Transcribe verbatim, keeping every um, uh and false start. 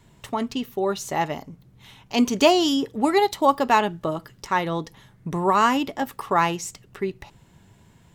twenty-four seven. And today we're going to talk about a book titled Bride of Christ Prepare.